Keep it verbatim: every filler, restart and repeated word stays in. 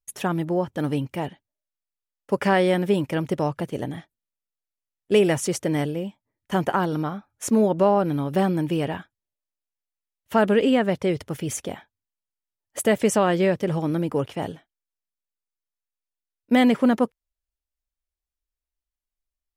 fram i båten och vinkar. På kajen vinkar de tillbaka till henne. Lilla syster Nelly, tant Alma, småbarnen och vännen Vera. Farbror Evert är ute på fiske. Steffi sa adjö till honom igår kväll. Människorna på